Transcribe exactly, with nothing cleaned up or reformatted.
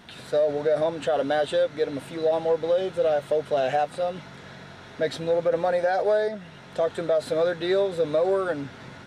So we'll go home and try to match up, get him a few lawnmower blades that I hopefully I have some. Make some little bit of money that way. Talk to him about some other deals, a mower, and